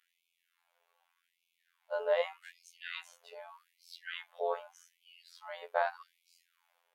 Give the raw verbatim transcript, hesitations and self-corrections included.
The name translates to three points in three battles.